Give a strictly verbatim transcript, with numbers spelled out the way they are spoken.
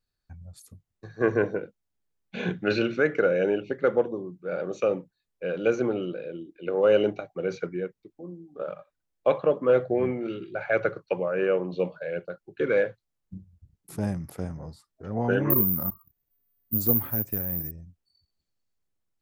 يعني يا اسطى. مش الفكرة، يعني الفكرة برضو بيبقى مثلا آه، لازم ال- ال- الهواية اللي انت هتمارسها ديت تكون آه، أقرب ما يكون لحياتك الطبيعية ونظام حياتك وكده يعني. فاهم فاهم قصدك، هو فاهمني؟ عموما نظام حياتي عادي يعني.